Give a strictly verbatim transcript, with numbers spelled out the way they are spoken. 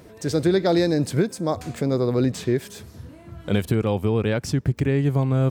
Het is natuurlijk alleen in het wit, maar ik vind dat dat wel iets heeft. En heeft u er al veel reactie op gekregen van, uh,